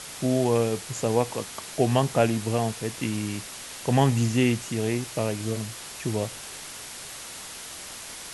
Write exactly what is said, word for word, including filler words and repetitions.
pour, euh, pour savoir co- comment calibrer en fait et comment viser et tirer, par exemple. Tu vois.